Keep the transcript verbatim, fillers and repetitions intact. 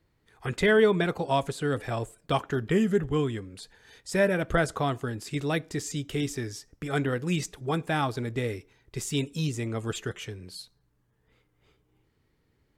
Ontario Medical Officer of Health Doctor David Williams said at a press conference he'd like to see cases be under at least one thousand a day to see an easing of restrictions.